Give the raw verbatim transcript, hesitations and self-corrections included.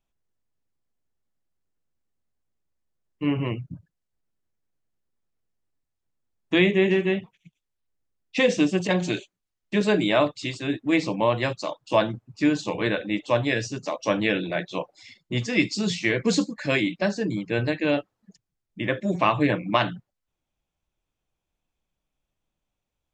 嗯哼，对对对对，确实是这样子。就是你要，其实为什么要找专，就是所谓的你专业的是找专业的人来做，你自己自学不是不可以，但是你的那个你的步伐会很慢。